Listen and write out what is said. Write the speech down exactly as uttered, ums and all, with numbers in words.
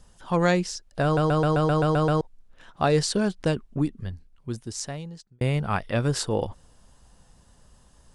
Horace L L L. I assert that Whitman was the sanest man I ever saw.